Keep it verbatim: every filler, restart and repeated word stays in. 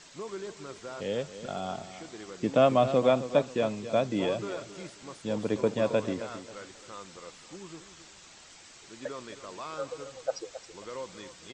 Oke, nah kita masukkan teks yang tadi ya, yang berikutnya tadi.